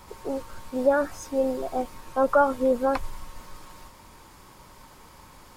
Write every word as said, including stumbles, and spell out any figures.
ou bien s'il est encore vivant.